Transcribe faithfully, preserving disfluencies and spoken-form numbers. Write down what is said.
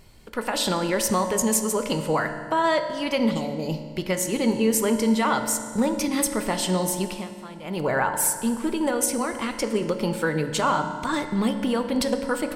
The professional your small business was looking for. But you didn't hire me because you didn't use LinkedIn Jobs. LinkedIn has professionals you can't find anywhere else, including those who aren't actively looking for a new job, but might be open to the perfect